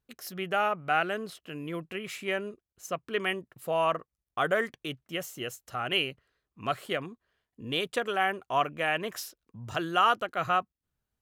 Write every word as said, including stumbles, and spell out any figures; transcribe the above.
Maxvida balanced nutrition supplement for adult इत्यस्य स्थाने मह्यं नेचर्ल्याण्ड् आर्गानिक्स् भल्लातकः